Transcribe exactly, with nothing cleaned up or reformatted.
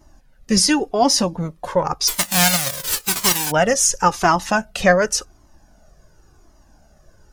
The zoo also grew crops for animals, including lettuce, alfalfa, carrots,